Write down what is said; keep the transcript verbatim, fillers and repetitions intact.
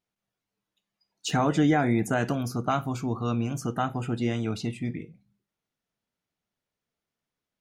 乔治亚语在动词单复数和名词单复数间有些区别。